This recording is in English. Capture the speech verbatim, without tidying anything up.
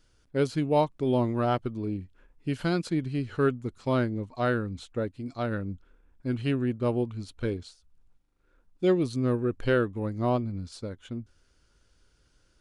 As he walked along rapidly, he fancied he heard the clang of iron striking iron, and he redoubled his pace. There was no repair going on in his section.